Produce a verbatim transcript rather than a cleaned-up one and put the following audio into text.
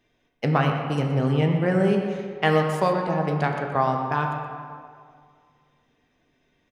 It might be a million, really, and look forward to having Doctor Gaul back